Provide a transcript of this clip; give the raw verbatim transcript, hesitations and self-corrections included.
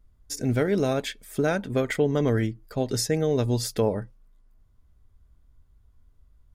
in very large, flat virtual memory called a single-level store.